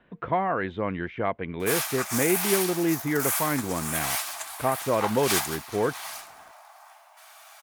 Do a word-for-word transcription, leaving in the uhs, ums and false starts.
If a car is on your shopping list, it may be a little easier to find one now. Cox Automotive reports